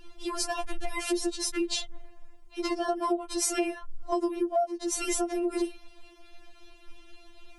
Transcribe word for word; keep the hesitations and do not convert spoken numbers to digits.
He was not prepared for such a speech. He did not know what to say, although he wanted to say something witty.